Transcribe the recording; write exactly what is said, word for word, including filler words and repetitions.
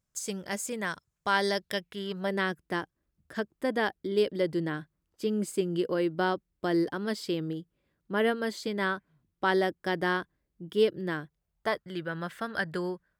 ꯁꯤꯡ ꯑꯁꯤꯅ ꯄꯥꯂꯛꯀꯀꯤ ꯃꯅꯥꯛꯇ ꯈꯛꯇꯗ ꯂꯦꯞꯂꯗꯨꯅ ꯆꯤꯡꯁꯤꯡꯒꯤ ꯑꯣꯏꯕ ꯄꯜ ꯑꯃ ꯁꯦꯝꯃꯤ, ꯃꯔꯝ ꯑꯁꯤꯅ ꯄꯥꯂꯛꯀꯗ ꯒꯦꯞꯅ ꯇꯠꯂꯤꯕ ꯃꯐꯝ ꯑꯗꯨ